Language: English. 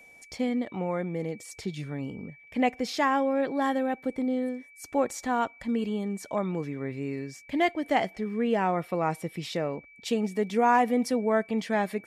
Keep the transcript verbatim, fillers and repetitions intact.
ten more minutes to dream. Connect the shower, lather up with the news, sports talk, comedians, or movie reviews. Connect with that three-hour philosophy show. Change the drive into work and traffic